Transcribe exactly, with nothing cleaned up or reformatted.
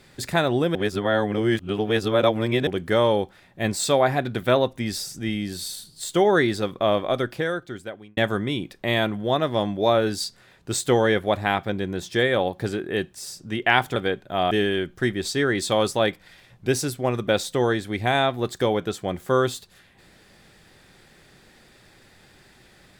It's kind of limited where little ways of being able to go, and so I had to develop these these stories of, of other characters that we never meet, and one of them was the story of what happened in this jail, because it, it's the after of it, uh, the previous series. So I was like, this is one of the best stories we have. Let's go with this one first.